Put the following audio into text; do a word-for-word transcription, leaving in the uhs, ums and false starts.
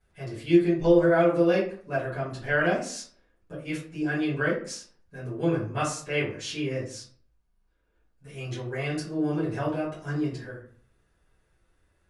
And if you can pull her out of the lake, let her come to paradise. But if the onion breaks, then the woman must stay where she is. The angel ran to the woman and held out the onion to her.